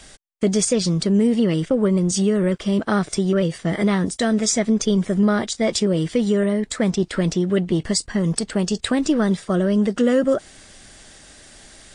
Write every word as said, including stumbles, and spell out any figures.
The decision to move UEFA Women's Euro came after UEFA announced on the seventeenth of March that UEFA Euro twenty twenty would be postponed to twenty twenty-one following the global